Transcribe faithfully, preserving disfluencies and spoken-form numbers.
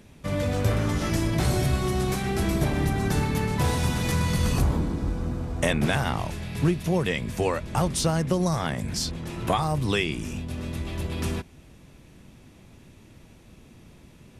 And now, reporting for Outside the Lines, Bob Lee.